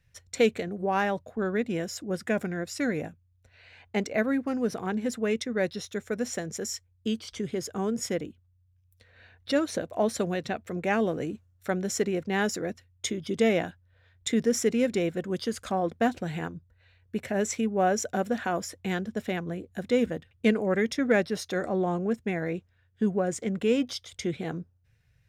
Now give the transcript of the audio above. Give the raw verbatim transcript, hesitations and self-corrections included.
taken while Quiridius was governor of Syria, and everyone was on his way to register for the census, each to his own city. Joseph also went up from Galilee, from the city of Nazareth, to Judea, to the city of David, which is called Bethlehem, because he was of the house and the family of David, in order to register along with Mary, who was engaged to him